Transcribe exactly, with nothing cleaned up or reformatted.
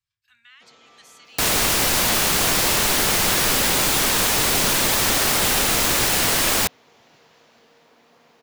Imagining the city...